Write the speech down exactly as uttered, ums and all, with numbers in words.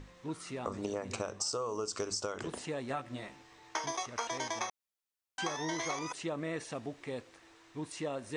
Lucia cat. So let's get it started. Lucia jagnje, Lucia čeda, Lucia ruža, Lucia mesa, buket, Lucia